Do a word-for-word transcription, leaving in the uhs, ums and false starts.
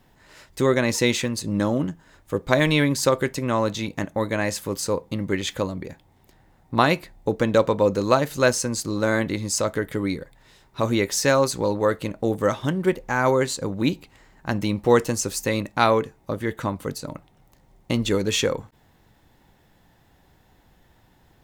Two organizations known for pioneering soccer technology and organized futsal in British Columbia. Mike opened up about the life lessons learned in his soccer career, how he excels while working over one hundred hours a week, and the importance of staying out of your comfort zone. Enjoy the show.